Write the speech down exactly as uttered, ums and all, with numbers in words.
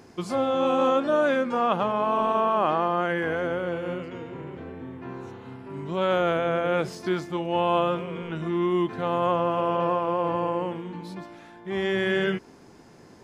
Hosanna in the highest. Blessed is the one who comes in